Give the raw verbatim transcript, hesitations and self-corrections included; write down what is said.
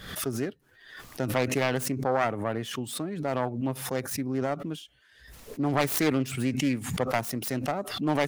fazer. Portanto, vai tirar assim para o ar várias soluções, dar alguma flexibilidade, mas não vai ser um dispositivo para estar sempre sentado, não vai